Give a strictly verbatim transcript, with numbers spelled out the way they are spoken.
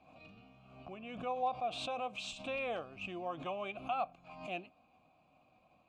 When you go up a set of stairs, you are going up and